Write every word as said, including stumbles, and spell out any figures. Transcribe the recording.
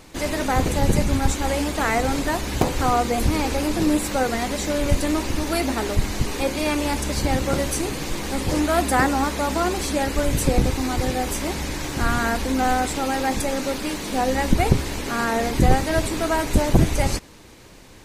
যাদের বাচ্চা আছে তোমরা সবাই কিন্তু আয়রনটা খাওয়াবে, হ্যাঁ এটা কিন্তু মিস করবে না, এটা শরীরের জন্য খুবই ভালো। এটাই আমি আজকে শেয়ার করেছি, তোমরাও জানো তবুও আমি শেয়ার করেছি এটা তোমাদের কাছে। আর তোমরা সবাই বাচ্চাদের প্রতি খেয়াল রাখবে, আর যারা যারা ছোটো বাচ্চা আছে